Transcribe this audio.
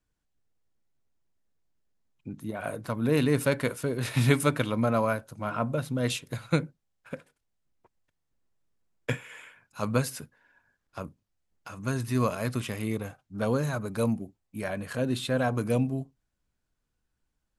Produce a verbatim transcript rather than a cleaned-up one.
يعني طب ليه ليه فاكر ف... ليه فاكر لما انا وقعت مع عباس؟ ماشي. عباس. عب... عباس دي وقعته شهيرة، ده وقع بجنبه، يعني خد الشارع بجنبه.